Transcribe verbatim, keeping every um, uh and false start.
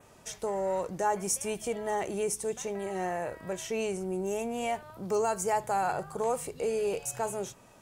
Что, да, действительно, есть очень большие изменения. Была взята кровь, и сказано, что